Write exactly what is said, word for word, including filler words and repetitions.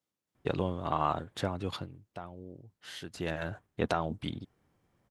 写论文啊，这样就很耽误时间，也耽误毕业。